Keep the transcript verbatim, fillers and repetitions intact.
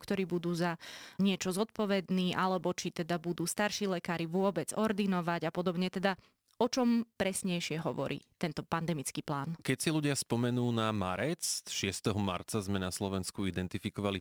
ktorí budú za niečo zodpovední, alebo či teda budú starší lekári vôbec ordinovať a podobne. Teda o čom presnejšie hovorí tento pandemický plán? Keď si ľudia spomenú na marec, šiesteho marca sme na Slovensku identifikovali